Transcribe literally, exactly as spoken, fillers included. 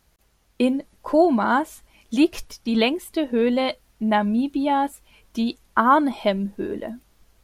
In Khomas liegt die längste Höhle Namibias, die Arnhem-Höhle.